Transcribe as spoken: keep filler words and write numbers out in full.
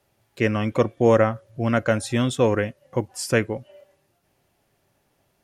que no incorpora una canción sobre Otsego.